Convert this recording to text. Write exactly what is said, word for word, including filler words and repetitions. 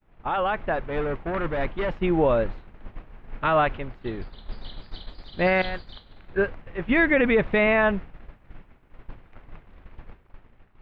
I like that Baylor quarterback. Yes, he was. I like him too. Man, if you're going to be a fan